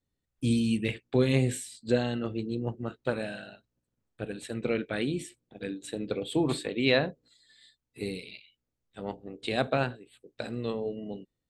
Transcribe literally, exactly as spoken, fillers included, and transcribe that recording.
y después ya nos vinimos más para, para el centro del país, para el centro sur sería. Eh, estamos en Chiapas disfrutando un montón.